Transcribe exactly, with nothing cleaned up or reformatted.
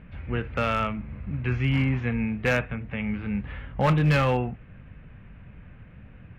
with um, disease and death and things, and I wanted to know